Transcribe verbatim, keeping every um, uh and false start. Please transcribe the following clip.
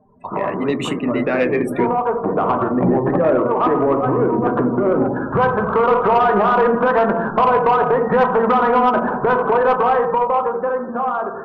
Yani yine bir şekilde idare ederiz diyordum.